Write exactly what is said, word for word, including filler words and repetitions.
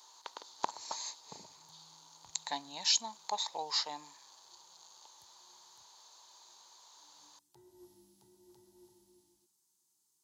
Конечно, послушаем.